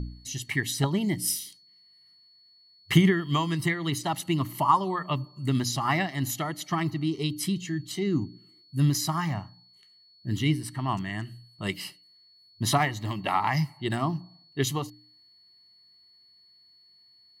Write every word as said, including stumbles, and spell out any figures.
It's just pure silliness. Peter momentarily stops being a follower of the Messiah and starts trying to be a teacher to the Messiah. And Jesus, come on, man. Like, Messiahs don't die, you know? They're supposed to